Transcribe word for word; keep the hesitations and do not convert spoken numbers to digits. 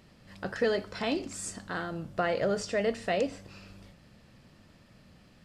Acrylic Paints um, by Illustrated Faith.